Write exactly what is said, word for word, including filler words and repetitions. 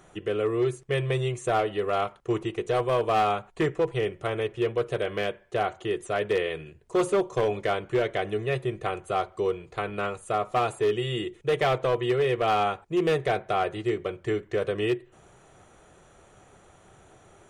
ที่เบลารุสแม่นแม่หญิงสาวอิรักผู้ที่กระเจ้าว่าว่าถูกพบเห็นภายในเพียงบ่ทันได้แมตรจากเขตชายแดนโฆษกของการเพื่อการยุ่งยากถิ่นฐานสากลท่านนางซาฟาเซรีได้กล่าวต่อ วี โอ เอ ว่านี่แม่นการตายที่ถูกบันทึกเทื่อทมิต